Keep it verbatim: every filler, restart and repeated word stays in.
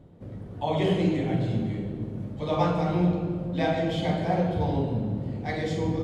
آیه خیلی عجیبه. خداوند فرمود لئن شکرتم، اگه